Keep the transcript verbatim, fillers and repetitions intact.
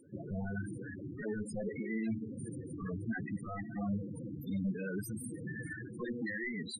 Right outside the area, not too far from, and uh, this is Lake Erie. It's